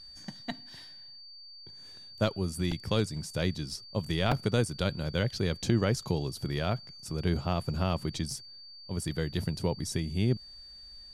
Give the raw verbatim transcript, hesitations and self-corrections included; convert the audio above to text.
That was the closing stages of the Arc. For those that don't know, they actually have two race callers for the Arc. So they do half and half, which is obviously very different to what we see here.